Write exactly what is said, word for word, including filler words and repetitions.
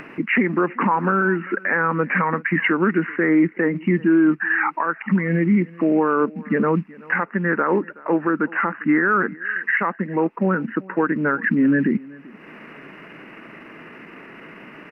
Chamber of Commerce and the town of Peace River to say thank you to our community for, you know, toughing it out over the tough year and shopping local and supporting their community.